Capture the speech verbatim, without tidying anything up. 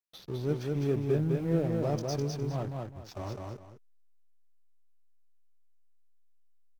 As if he had been here and left his mark, I thought.